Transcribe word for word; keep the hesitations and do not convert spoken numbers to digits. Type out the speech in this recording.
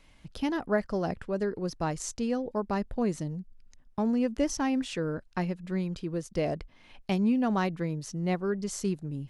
I cannot recollect whether it was by steel or by poison. Only of this I am sure, I have dreamed he was dead, and you know my dreams never deceive me.